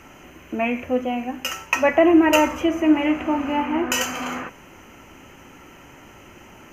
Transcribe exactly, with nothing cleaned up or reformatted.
Melt हो जाएगा। Butter हमारा अच्छे से मेल्ट हो गया है।